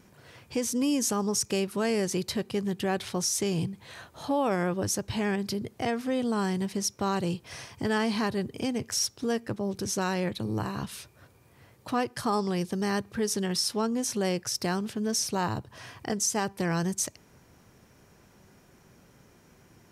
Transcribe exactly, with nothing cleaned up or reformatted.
His knees almost gave way as he took in the dreadful scene. Horror was apparent in every line of his body, and I had an inexplicable desire to laugh. Quite calmly, the mad prisoner swung his legs down from the slab and sat there on its